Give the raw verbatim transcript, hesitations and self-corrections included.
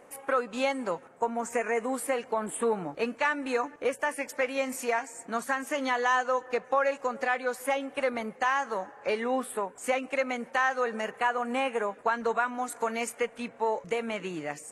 prohibiendo cómo se reduce el consumo. En cambio, estas experiencias nos han señalado que por el contrario se ha incrementado el uso, se ha incrementado el mercado negro cuando vamos con este tipo de medidas.